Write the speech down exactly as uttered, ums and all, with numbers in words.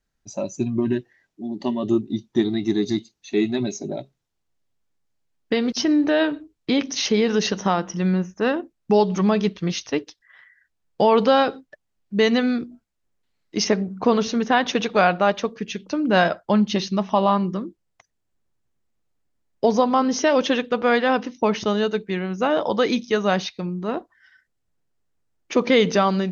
Mesela senin böyle unutamadığın ilklerine girecek şey ne mesela? Benim için de ilk şehir dışı tatilimizdi. Bodrum'a gitmiştik. Orada benim işte konuştuğum bir tane çocuk var. Daha çok küçüktüm de on üç yaşında falandım. O zaman işte o çocukla böyle hafif hoşlanıyorduk birbirimize. O da ilk yaz aşkımdı. Çok heyecanlıydı